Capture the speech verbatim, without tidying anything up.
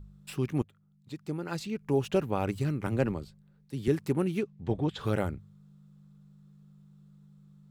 سوچمت ز تمن آسہ یہ ٹوسٹر واریاہن رنگن منٛز تہٕ ییٚلہ تمن یہ بہٕ گوس حٲران۔